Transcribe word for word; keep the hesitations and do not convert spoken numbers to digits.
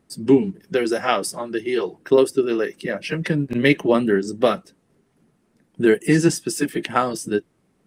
boom, there's a house on the hill close to the lake. Yeah, Hashem can make wonders, but there is a specific house that